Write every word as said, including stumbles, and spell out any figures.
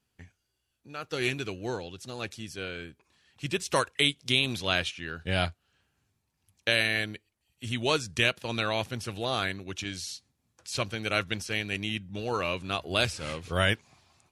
Not the end of the world. It's not like he's a – he did start eight games last year. Yeah. And he was depth on their offensive line, which is something that I've been saying they need more of, not less of. Right.